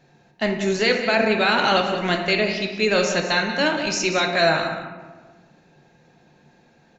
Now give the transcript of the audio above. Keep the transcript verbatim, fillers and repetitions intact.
En Josep va arribar a la Formentera hippie dels setanta i s'hi va quedar.